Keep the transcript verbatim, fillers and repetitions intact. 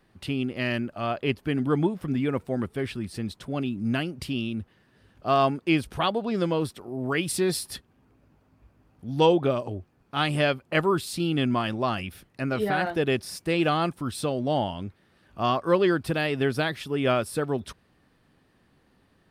and uh, it's been removed from the uniform officially since twenty nineteen, um, is probably the most racist logo I have ever seen in my life. And the yeah. fact that it's stayed on for so long. Uh, earlier today, there's actually uh, several t-